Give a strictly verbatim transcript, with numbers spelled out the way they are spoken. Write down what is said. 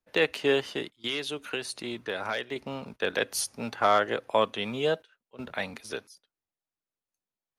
der Kirche Jesu Christi der Heiligen der letzten Tage ordiniert und eingesetzt.